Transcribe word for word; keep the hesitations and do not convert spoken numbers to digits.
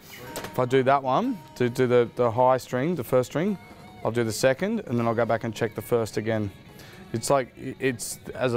If I do that one, to do the, the high string, the first string, I'll do the second, and then I'll go back and check the first again. It's like, it's, as